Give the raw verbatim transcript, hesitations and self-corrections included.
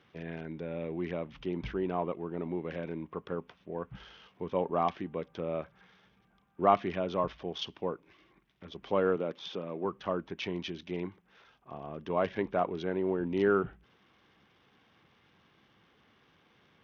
and uh, we have game three now that we're going to move ahead and prepare for without Rafi. But uh, Rafi has our full support as a player that's uh, worked hard to change his game. Uh, do I think that was anywhere near